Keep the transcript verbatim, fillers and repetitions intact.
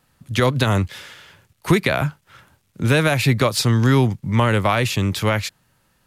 job done quicker, they've actually got some real motivation to actually